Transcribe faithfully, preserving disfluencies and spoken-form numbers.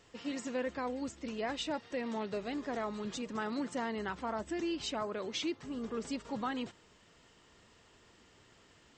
Hilswerk Austria, șapte moldoveni care au muncit mai mulți ani în afara țării și au reușit, inclusiv cu banii